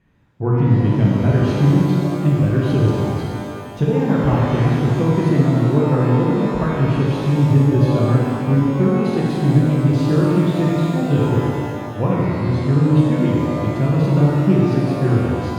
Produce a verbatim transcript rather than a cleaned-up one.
working to become better students and better citizens. Today on our podcast, we're focusing on the work our Local Partnerships team did this summer with thirty-six students from the Syracuse City School District. One of them is here in the studio to tell us about his experience.